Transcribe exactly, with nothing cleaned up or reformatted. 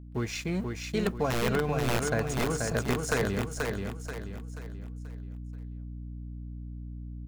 текущие или планируемые инициативы с этой целью.